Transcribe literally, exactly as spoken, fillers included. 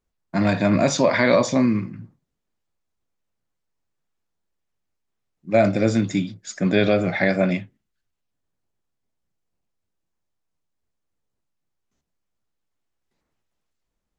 انا كان اسوأ حاجة اصلا. لا انت لازم تيجي اسكندرية دلوقتي حاجة تانية.